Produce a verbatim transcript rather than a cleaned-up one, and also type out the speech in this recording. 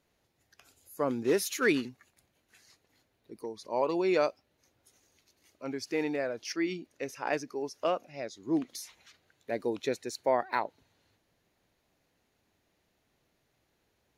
from this tree that goes all the way up, understanding that a tree, as high as it goes up, has roots that go just as far out.